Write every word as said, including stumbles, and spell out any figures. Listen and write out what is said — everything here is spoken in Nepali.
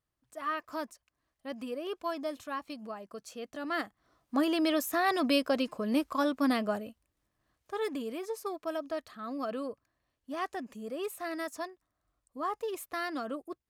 चाखज र धेरै पैदल ट्राफिक भएको क्षेत्रमा मैले मेरो सानो बेकरी खोल्ने कल्पना गरेँ। तर धेरैजसो उपलब्ध ठाउँहरू या त धेरै साना छन् वा ती स्थानहरू उच्च